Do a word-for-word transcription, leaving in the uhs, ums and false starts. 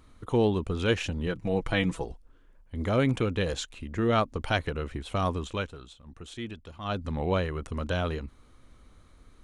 recall the possession yet more painful, and going to a desk he drew out the packet of his father's letters and proceeded to hide them away with the medallion.